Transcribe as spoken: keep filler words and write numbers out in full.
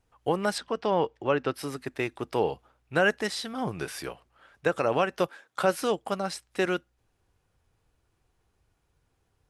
同じことを割と続けていくと慣れてしまうんですよ。だから割と数をこなしてる